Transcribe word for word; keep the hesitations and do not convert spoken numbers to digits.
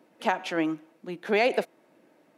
capturing, we create the